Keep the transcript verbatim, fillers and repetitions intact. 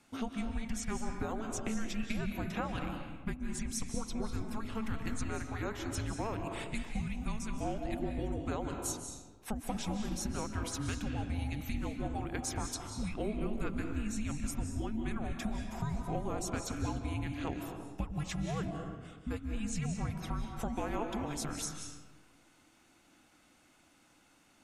will help you rediscover balance, energy, and vitality. Magnesium supports more than three hundred enzymatic reactions in your body, including those involved in hormonal balance. From functional medicine doctors to mental well-being and female hormone experts, we all know that magnesium is the one mineral to improve all aspects of well-being and health. But which one? Magnesium Breakthrough from Bioptimizers.